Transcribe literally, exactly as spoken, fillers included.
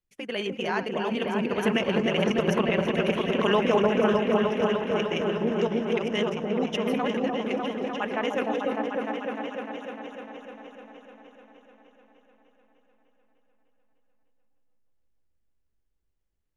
de la identidad de Colombia, lo que significa ser el ejército pues colombiano, Colombia, Colombia, Colombia, Colombia, del mundo, mucho, marcar ese orgullo.